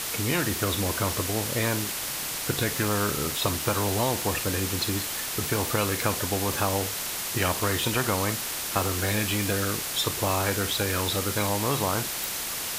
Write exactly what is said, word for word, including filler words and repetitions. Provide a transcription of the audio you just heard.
community feels more comfortable, and particular some federal law enforcement agencies would feel fairly comfortable with how the operations are going, how they're managing their supply, their sales, everything along those lines.